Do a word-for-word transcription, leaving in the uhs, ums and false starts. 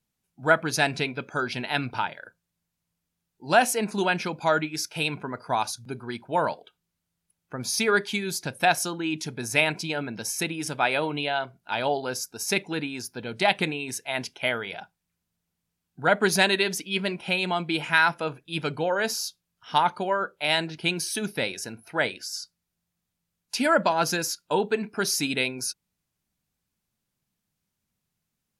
representing the Persian Empire. Less influential parties came from across the Greek world. From Syracuse to Thessaly to Byzantium and the cities of Ionia, Iolus, the Cyclades, the Dodecanese, and Caria. Representatives even came on behalf of Evagoras, Hakor, and King Seuthes in Thrace. Tiribazus opened proceedings